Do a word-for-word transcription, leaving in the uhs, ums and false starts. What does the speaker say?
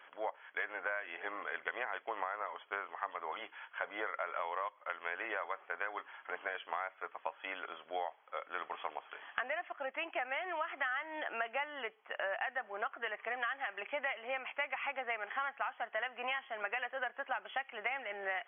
الاسبوع لان ده يهم الجميع. هيكون معانا استاذ محمد وجيه خبير الاوراق الماليه والتداول، هنتناقش معاه في تفاصيل اسبوع للبورصه المصريه. عندنا فقرتين كمان، واحده عن مجله ادب ونقد اللي اتكلمنا عنها قبل كده، اللي هي محتاجه حاجه زي من خمسة لعشرة آلاف جنيه عشان المجله تقدر تطلع بشكل دائم، لان